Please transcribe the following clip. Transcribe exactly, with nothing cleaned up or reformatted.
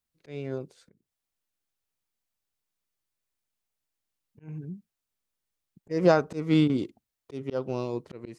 Tem outros. Uhum. Teve, a- teve, teve alguma outra vez